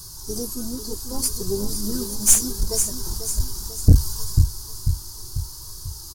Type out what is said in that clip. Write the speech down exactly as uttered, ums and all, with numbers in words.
Il évolue au poste de milieu offensif d'attaquant.